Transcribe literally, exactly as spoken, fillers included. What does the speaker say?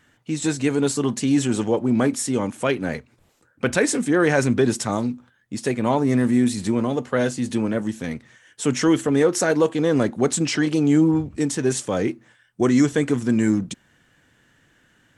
He's just giving us little teasers of what we might see on Fight Night. But Tyson Fury hasn't bit his tongue. He's taking all the interviews. He's doing all the press. He's doing everything. So, Truth, from the outside looking in, like, what's intriguing you into this fight? What do you think of the new